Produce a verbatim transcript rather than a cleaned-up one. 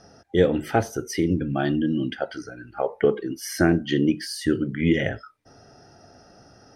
Er umfasste zehn Gemeinden und hatte seinen Hauptort in Saint-Genix-sur-Guiers.